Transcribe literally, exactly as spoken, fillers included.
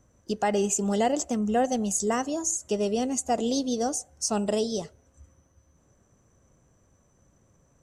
y para disimular el temblor de mis labios, que debían estar lívidos, sonreía.